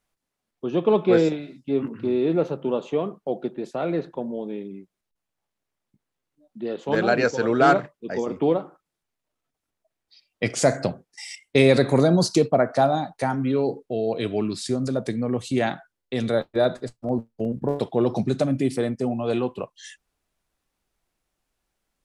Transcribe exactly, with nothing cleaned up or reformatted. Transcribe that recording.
Pues yo creo que, pues, que, que es la saturación o que te sales como de, de zona, del área de celular. De cobertura. Sí. Exacto. Eh, recordemos que para cada cambio o evolución de la tecnología, en realidad estamos con un protocolo completamente diferente uno del otro.